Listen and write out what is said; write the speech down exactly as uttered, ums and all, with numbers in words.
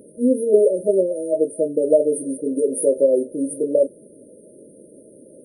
Usually, I'm coming on average from the levels you can get in SoFi, please, the